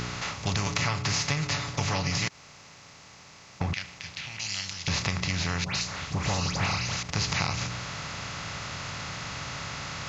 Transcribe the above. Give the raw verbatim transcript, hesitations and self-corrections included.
We'll do a count distinct over all these users. We'll get the total number of distinct users. We'll follow the path, this path.